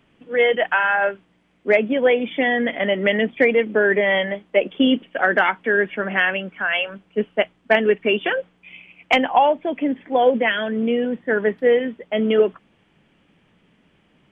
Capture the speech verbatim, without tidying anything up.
rid of regulation and administrative burden that keeps our doctors from having time to spend with patients, and also can slow down new services and new